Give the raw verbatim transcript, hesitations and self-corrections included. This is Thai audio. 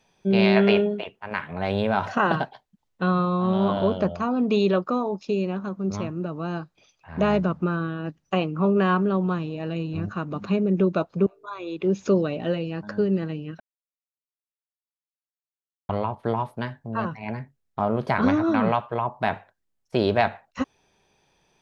อืแกติดติดม ผนังอะไรอย่างนี้เปล่า ค่ะอ๋อ เโอ้แต่ออถ้ามันดีเราก็โอเคนะคะคุณแชเนาะมป์แบบว่าใช่ได้แบบมาแต่งห้องน้ำเราใหม่อะไรอย่างอืเงี้ยค่ะแบบให้มมันดูแบบดูใหม่ดูสวยอะไรเงี้ยขึ้นอะไรเงี้ยดอนล็อฟล็อฟนะคุณกค่ะระแตนะเรารู้จักอ่ไหมครับดอนล็อฟาล็อฟแบบสีแบบ